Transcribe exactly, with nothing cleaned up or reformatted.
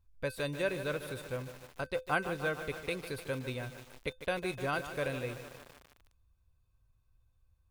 passenger reserve system ਅਤੇ unreserved ticketing system ਦੀਆਂ ਟਿਕਟਾਂ ਦੀ ਜਾਂਚ ਕਰਨ ਲਈ